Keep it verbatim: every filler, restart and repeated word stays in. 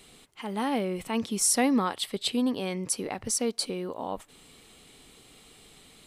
Hello, thank you so much for tuning in to episode two of